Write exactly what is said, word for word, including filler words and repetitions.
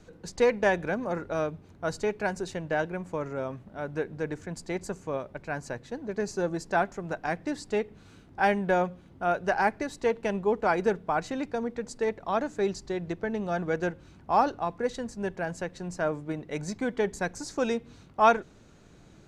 state diagram or uh, a state transition diagram for uh, uh, the, the different states of uh, a transaction. That is, uh, we start from the active state, and uh, uh, the active state can go to either partially committed state or a failed state, depending on whether all operations in the transactions have been executed successfully or